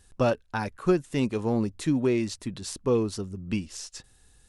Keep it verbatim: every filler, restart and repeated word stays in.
but I could think of only two ways to dispose of the beast.